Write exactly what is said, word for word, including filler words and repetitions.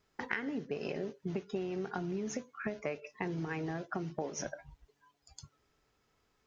Annie Bale became a music critic and minor composer.